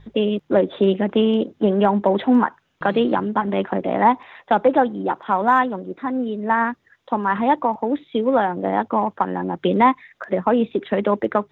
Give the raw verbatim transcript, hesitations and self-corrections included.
啲類似嗰啲營養補充物嗰啲飲品俾佢哋咧，就比較易入口啦，容易吞咽啦，同埋喺一個好少量嘅一個份量入邊咧，佢哋可以攝取到比較